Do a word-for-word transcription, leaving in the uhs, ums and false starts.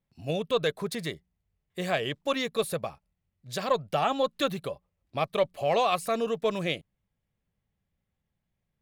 ମୁଁ ତ ଦେଖୁଛି ଯେ ଏହା ଏପରି ଏକ ସେବା, ଯାହାର ଦାମ୍ ଅତ୍ୟଧିକ, ମାତ୍ର ଫଳ ଆଶାନୁରୂପ ନୁହେଁ।